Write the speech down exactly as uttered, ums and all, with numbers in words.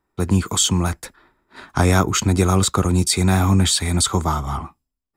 ledních osm let, a já už nedělal skoro nic jiného, než se jen schovával.